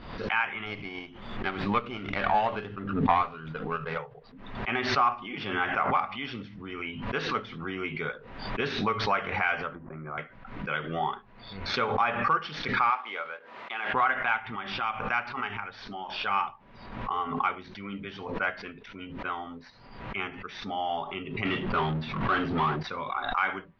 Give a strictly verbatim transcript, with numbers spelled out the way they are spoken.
at N A B, and I was looking at all the different compositors that were available. And I saw Fusion, and I thought, wow, Fusion's really, this looks really good. This looks like it has everything that I, that I want. So I purchased a copy of it, and I brought it back to my shop. At that time, I had a small shop. Um, I was doing visual effects in between films and for small independent films for friends of mine. So I, I would